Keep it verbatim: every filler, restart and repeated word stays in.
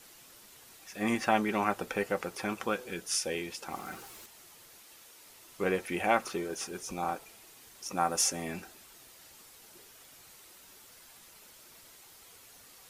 Anytime you don't have to pick up a template, it saves time. But if you have to, it's it's not it's not a sin.